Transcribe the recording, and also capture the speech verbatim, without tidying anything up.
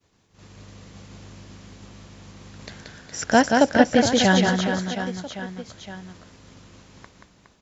Сказка про песчанок.